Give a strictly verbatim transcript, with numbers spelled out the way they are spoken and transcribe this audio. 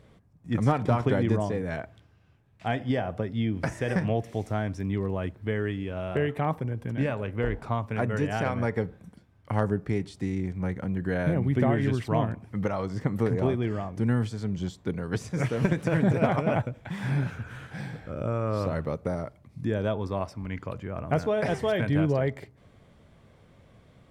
It's I'm not a doctor. I did wrong. say that. I, yeah, but you said it multiple times, and you were like very, uh, very confident in it. Yeah, like very confident. I very did adamant. sound like a Harvard PhD, like undergrad. Yeah, we but thought you were, you were smart, wrong. But I was completely, completely wrong. The nervous system, just the nervous system. It turns out. Uh, Sorry about that. Yeah, that was awesome when he called you out on that's that. Why, that's why I do like